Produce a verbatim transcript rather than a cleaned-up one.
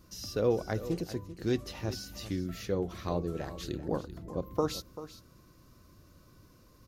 So I think it's a good test to show how they would actually work. But first,